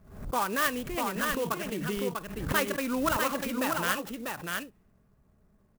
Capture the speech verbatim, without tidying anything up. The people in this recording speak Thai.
ก่อนหน้านี้ก็ยังเห็นทำตัวปกติดีใครจะไปรู้ล่ะว่าเขาคิดแบบนั้นคิดแบบนั้น